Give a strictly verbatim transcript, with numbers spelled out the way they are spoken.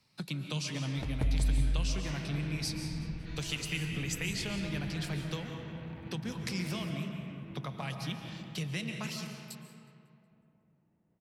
το κινητό σου για να, για να κλείσεις το κινητό σου, για να κλείνεις το χειριστήριο του PlayStation, για να κλείνεις φαγητό, το οποίο κλειδώνει το καπάκι και δεν υπάρχει